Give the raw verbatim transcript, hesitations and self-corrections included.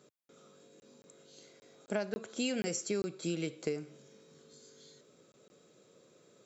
продуктивность и утилиты